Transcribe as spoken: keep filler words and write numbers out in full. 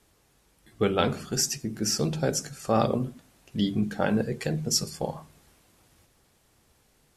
Über langfristige Gesundheitsgefahren liegen keine Erkenntnisse vor.